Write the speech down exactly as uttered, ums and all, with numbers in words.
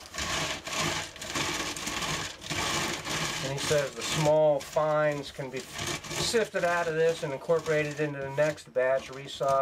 And he says the small fines can be sifted out of this and incorporated into the next batch, resaw